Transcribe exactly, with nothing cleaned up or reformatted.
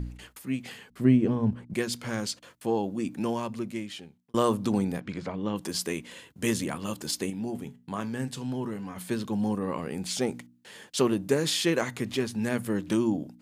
Free, free um guest pass for a week, no obligation. Love doing that because I love to stay busy. I love to stay moving. My mental motor and my physical motor are in sync. So the desk shit I could just never do.